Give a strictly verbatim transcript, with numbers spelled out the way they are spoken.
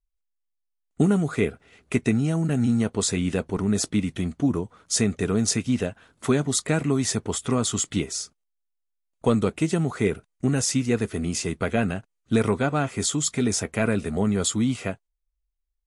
Una mujer, que tenía una niña poseída por un espíritu impuro, se enteró enseguida, fue a buscarlo y se postró a sus pies. Cuando aquella mujer, una siria de Fenicia y pagana, le rogaba a Jesús que le sacara el demonio a su hija,